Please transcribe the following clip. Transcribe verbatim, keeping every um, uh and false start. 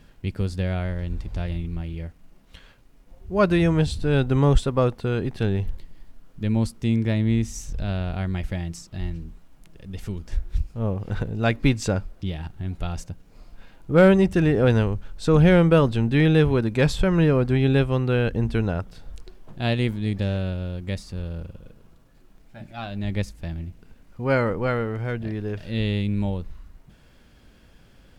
because there aren't Italian in my year. What do you miss uh, the most about uh, Italy? The most thing I miss uh, are my friends and the food. Oh, like pizza? Yeah, and pasta. Where in Italy? Oh no. So here in Belgium, do you live with a guest family or do you live on the internet? I live with a guest, uh, fa- uh, in a guest family. Where, where, where do you live? Uh, in Mol.